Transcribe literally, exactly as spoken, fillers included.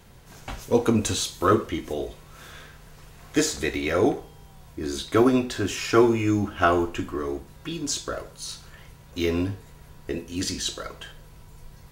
Welcome to Sprout People. This video is going to show you how to grow bean sprouts in an Easy Sprout.